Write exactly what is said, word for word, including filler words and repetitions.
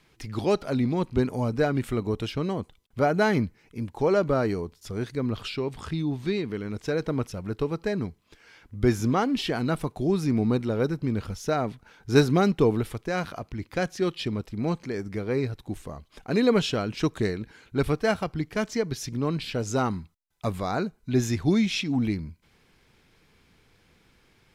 תגרות אלימות בין אוהדי המפלגות השונות. ועדיין, עם כל הבעיות, צריך גם לחשוב חיובי ולנצל את המצב לטובתנו. בזמן שענף הקרוזים עומד לרדת מנכסיו, זה זמן טוב לפתח אפליקציות שמתאימות לאתגרי התקופה. אני למשל שוקל לפתח אפליקציה בסגנון שזם, אבל לזיהוי שיעולים.